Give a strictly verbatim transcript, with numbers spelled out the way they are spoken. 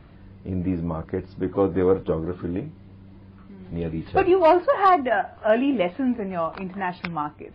in these markets because they were geographically mm. near each other. But you also had uh, early lessons in your international markets.